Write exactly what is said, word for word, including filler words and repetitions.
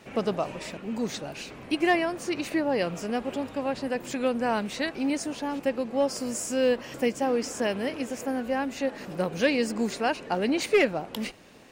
Podobało się. Guślarz. I grający, i śpiewający. Na początku właśnie tak przyglądałam się i nie słyszałam tego głosu z tej całej sceny i zastanawiałam się, dobrze, jest guślarz, ale nie śpiewa.